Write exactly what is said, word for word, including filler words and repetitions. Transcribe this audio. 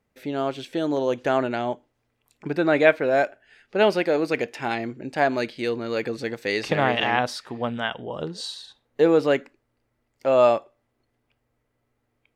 You know, I was just feeling a little like down and out. But then like after that, but that was like a, it was like a time, and time like healed, and like it was like a phase. Can I ask when that was? It was like, uh,